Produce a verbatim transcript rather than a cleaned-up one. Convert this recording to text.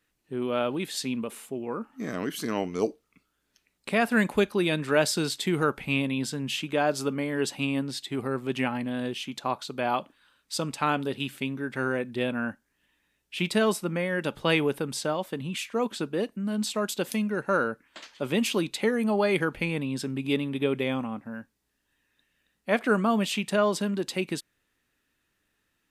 who uh, we've seen before. Yeah, we've seen old Milt. Catherine quickly undresses to her panties, and she guides the mayor's hands to her vagina as she talks about some time that he fingered her at dinner. She tells the mayor to play with himself, and he strokes a bit and then starts to finger her, eventually tearing away her panties and beginning to go down on her. After a moment, she tells him to take his